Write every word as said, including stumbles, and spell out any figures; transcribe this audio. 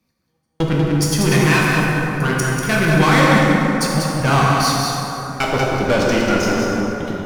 Opens two and a half for Kevin Wyatt. Dobbs. That was the best defense.